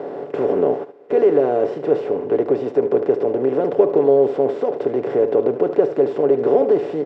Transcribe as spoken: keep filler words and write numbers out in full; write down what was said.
tournant. Quelle est la situation de l'écosystème podcast en deux mille vingt-trois? Comment s'en sortent les créateurs de podcasts? Quels sont les grands défis